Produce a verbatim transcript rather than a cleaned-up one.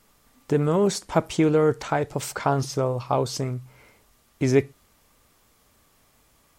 The most popular type of council housing is a